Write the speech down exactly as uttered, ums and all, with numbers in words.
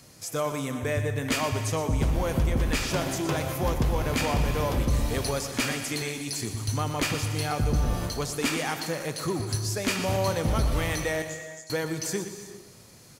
Story embedded in oratorium, worth giving a shot to like fourth quarter Robert Horry. It was nineteen eighty-two, mama pushed me out the womb. What's the year after a coup? Same morning my granddad buried too.